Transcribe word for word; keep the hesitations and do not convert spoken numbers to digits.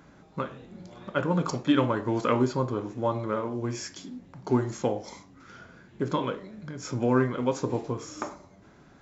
like I don't want to complete all my goals I always want to have one where I always keep going for if not like it's boring like what's the purpose